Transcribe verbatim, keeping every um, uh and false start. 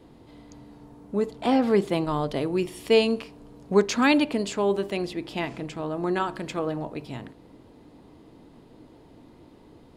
with everything all day. We think we're trying to control the things we can't control, and we're not controlling what we can.